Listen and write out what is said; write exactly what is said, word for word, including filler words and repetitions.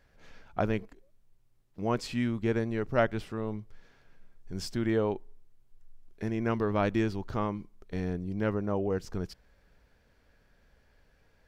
I think once you get in your practice room, in the studio, any number of ideas will come, and you never know where it's going to